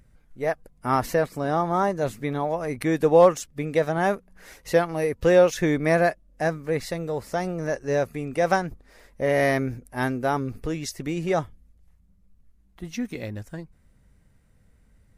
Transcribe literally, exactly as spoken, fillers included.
Yep, I certainly am. I. There's been a lot of good awards being given out. Certainly players who merit every single thing that they have been given. Um, and I'm pleased to be here. Did you get anything?